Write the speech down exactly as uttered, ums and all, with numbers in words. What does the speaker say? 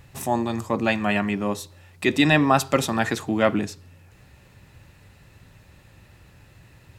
fondo en Hotline Miami dos, que tiene más personajes jugables.